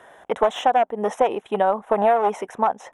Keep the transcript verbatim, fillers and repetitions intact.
It was shut up in the safe, you know, for nearly six months.